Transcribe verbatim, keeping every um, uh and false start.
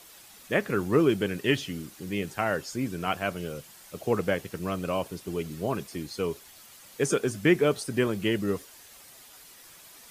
that could have really been an issue in the entire season, not having a, a quarterback that can run that offense the way you wanted to. So it's a, it's big ups to Dillon Gabriel.